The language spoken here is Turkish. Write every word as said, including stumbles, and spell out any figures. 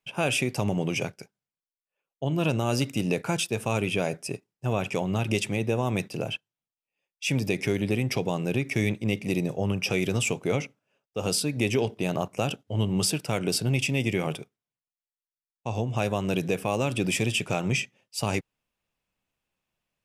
her şey tamam olacaktı. Onlara nazik dille kaç defa rica etti. Ne var ki onlar geçmeye devam ettiler. Şimdi de köylülerin çobanları köyün ineklerini onun çayırına sokuyor, dahası gece otlayan atlar onun mısır tarlasının içine giriyordu. Pahom hayvanları defalarca dışarı çıkarmış, sahip